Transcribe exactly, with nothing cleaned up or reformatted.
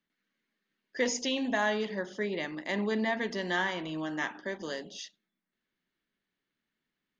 Christine valued her freedom and would never deny anyone that privilege.